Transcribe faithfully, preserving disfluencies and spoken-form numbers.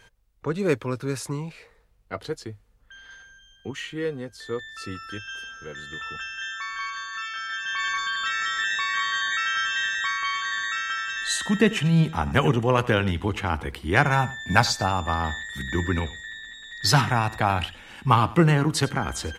Podívej, poletuje sníh. A přeci. Už je něco cítit ve vzduchu. Skutečný a neodvolatelný počátek jara nastává v dubnu. Zahrádkář má plné ruce práce,